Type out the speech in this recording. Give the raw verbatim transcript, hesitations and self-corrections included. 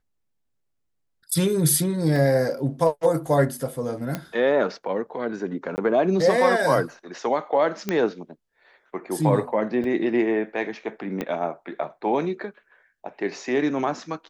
Sim, sim, é, o Power Chord está falando, né? É, os power chords ali, cara. Na verdade, não são power É, chords, eles são acordes mesmo, né? Porque o power sim. chord ele, ele pega, acho que a, prime... a, a tônica, a terceira e no máximo a